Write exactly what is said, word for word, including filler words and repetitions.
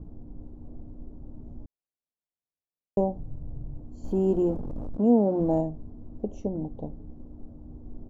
Сири, не умная. Почему-то.